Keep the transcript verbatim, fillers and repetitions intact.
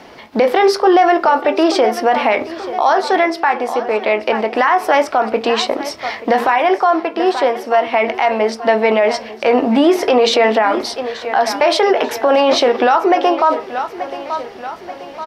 Different school level competitions were held. All students participated in the class-wise competitions. The final competitions were held amidst the winners in these initial rounds. A special exponential clock-making competition